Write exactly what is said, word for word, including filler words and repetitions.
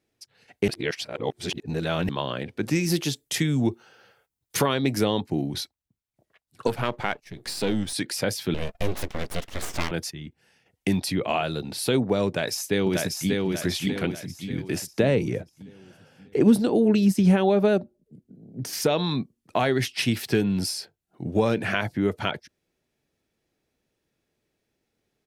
It's obviously in the learning mind, but these are just two prime examples of how Patrick so successfully integrated Christianity into Ireland so well that it still is a still is Christian country to this day. It wasn't all easy, however. Some Irish chieftains weren't happy with Patrick.